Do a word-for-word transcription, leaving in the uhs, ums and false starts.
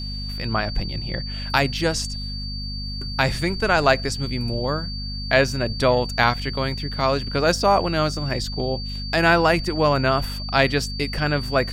in my opinion here. I just, I think that I like this movie more as an adult after going through college, because I saw it when I was in high school and I liked it well enough. I just, it kind of like